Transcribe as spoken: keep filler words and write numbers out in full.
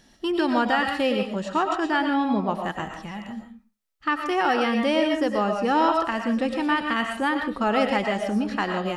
این دو مادر خیلی خوشحال شدن و موافقت کردن. هفته آینده روز بازیافت، از اونجا که من اصلاً تو کارهای تجسمی خلاقیت